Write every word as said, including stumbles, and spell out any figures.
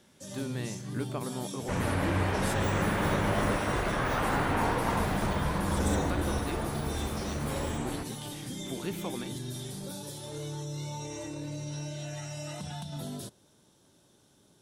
deux mai, le Parlement européen et le Conseil se sont accordés politiques pour réformer